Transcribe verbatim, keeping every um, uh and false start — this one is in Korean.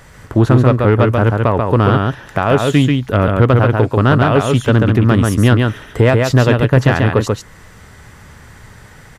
보상과 별반 다를 바 없거나 나을 수 있, 어, 별반 다를 바 없거나 나을 수 있다는 믿음만 있으면 대학 진학을 택하지 않을 것이다.